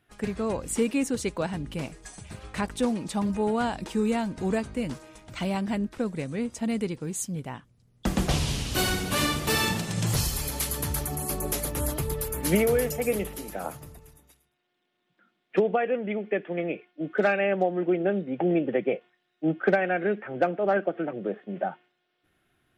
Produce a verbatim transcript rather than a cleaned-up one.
그리고 세계 소식과 함께 각종 정보와 교양, 오락 등 다양한 프로그램을 전해드리고 있습니다. 위오의 세계뉴스입니다. 조 바이든 미국 대통령이 우크라이나에 머물고 있는 미국민들에게 우크라이나를 당장 떠날 것을 당부했습니다.